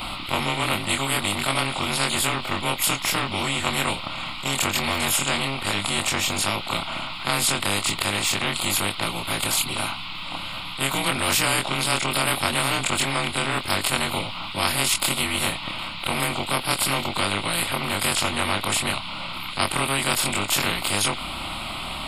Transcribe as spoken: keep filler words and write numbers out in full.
법무부는 미국의 민감한 군사기술 불법 수출 모의 혐의로 이 조직망의 수장인 벨기에 출신 사업가 한스 데지테레 씨를 기소했다고 밝혔습니다. 미국은 러시아의 군사 조달에 관여하는 조직망들을 밝혀내고 와해시키기 위해 동맹국가 파트너 국가들과의 협력에 전념할 것이며 앞으로도 이 같은 조치를 계속